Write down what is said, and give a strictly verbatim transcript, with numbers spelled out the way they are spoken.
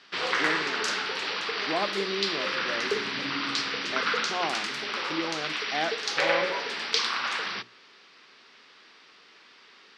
Drop me an email today at Tom, T O M, at Tom